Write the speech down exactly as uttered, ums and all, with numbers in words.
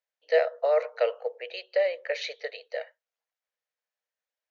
or, calcopirita i cassiterita.